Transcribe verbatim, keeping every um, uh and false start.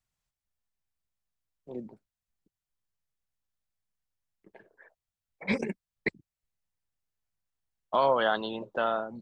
جدا. اه يعني انت